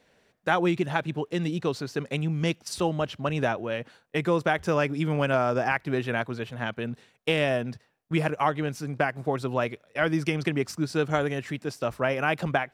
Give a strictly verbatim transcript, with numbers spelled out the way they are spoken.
That way you can have people in the ecosystem and you make so much money that way. It goes back to like even when uh, the Activision acquisition happened and we had arguments and back and forth of like, are these games going to be exclusive? How are they going to treat this stuff, right? And I come back